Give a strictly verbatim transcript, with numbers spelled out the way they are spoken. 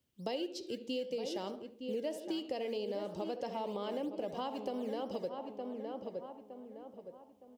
Batch इत्येतेषां निरस्तीकरणेन भवतः मानं प्रभावितं न भवति।